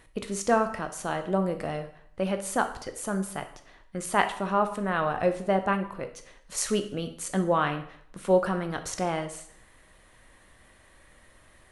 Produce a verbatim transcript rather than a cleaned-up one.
It was dark outside long ago. They had supped at sunset and sat for half an hour over their banquet of sweetmeats and wine before coming upstairs.